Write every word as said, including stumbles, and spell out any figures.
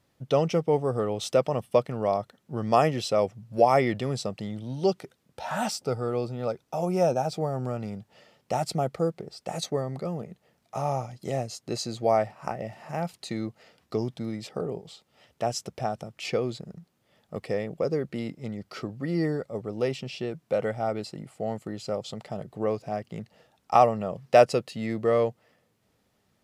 Don't jump over a hurdle, step on a fucking rock, remind yourself why you're doing something. You look past the hurdles and you're like, oh yeah, that's where I'm running. That's my purpose. That's where I'm going. Ah, yes, this is why I have to go through these hurdles. That's the path I've chosen. Okay, whether it be in your career, a relationship, better habits that you form for yourself, some kind of growth hacking, I don't know. That's up to you, bro.